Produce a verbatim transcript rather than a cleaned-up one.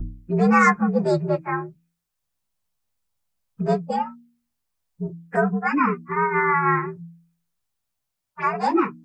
बिना आंखों के देख लेता हूँ। देखते हैं तो हुआ ना। हाँ हाँ हाँ ना।